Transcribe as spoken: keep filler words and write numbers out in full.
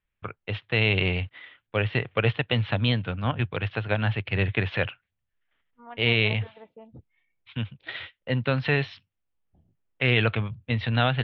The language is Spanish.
por este, por ese, por este pensamiento, ¿no? Y por estas ganas de querer crecer. Muchas Eh, gracias, Graciela. entonces, eh, lo que mencionabas